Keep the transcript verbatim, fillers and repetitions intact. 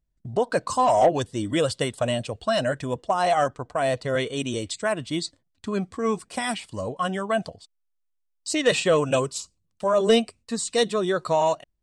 Book a call with the Real Estate Financial Planner to apply our proprietary eighty-eight strategies to improve cash flow on your rentals. See the show notes for a link to schedule your call